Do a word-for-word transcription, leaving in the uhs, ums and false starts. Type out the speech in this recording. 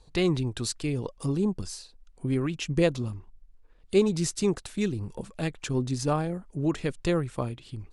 Tending to scale Olympus, we reach Bedlam. Any distinct feeling of actual desire would have terrified him.